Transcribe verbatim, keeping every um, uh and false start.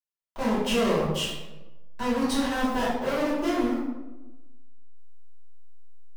Oh, George, I want to have that old thing.